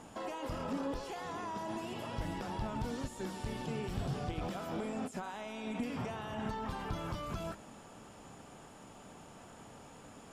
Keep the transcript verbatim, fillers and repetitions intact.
กันอยู่แค่นี้เป็นบรรความรู้สึกดีๆให้กับเมืองไทยด้วยกัน